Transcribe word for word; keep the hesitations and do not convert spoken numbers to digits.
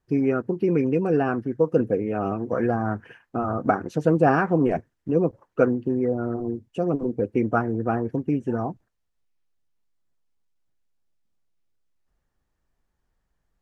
Thì ờ, công ty mình nếu mà làm thì có cần phải ờ, gọi là ờ, bảng so sánh giá không nhỉ? Nếu mà cần thì ờ, chắc là mình phải tìm vài vài công ty gì đó.